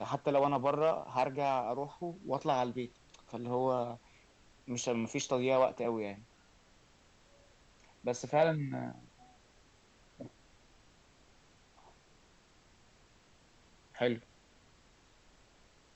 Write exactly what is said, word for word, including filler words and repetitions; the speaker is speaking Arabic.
حتى لو انا بره هرجع اروحه واطلع على البيت. فاللي هو مش مفيش تضييع وقت قوي يعني. بس فعلا. حلو.